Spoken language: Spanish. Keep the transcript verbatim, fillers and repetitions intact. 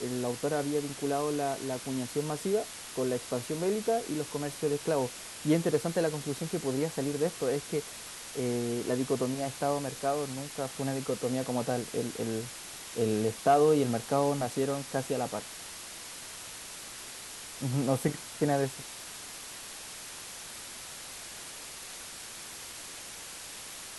el autor había vinculado la, la acuñación masiva con la expansión bélica y los comercios de esclavos. Y es interesante la conclusión que podría salir de esto, es que eh, la dicotomía Estado-mercado nunca fue una dicotomía como tal. El, el, el Estado y el mercado nacieron casi a la par. No sé qué opinas de eso.